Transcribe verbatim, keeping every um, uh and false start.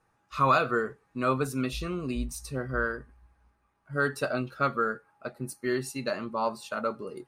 However, Nova's mission leads to her her to uncover a conspiracy that involves Shadow Blade.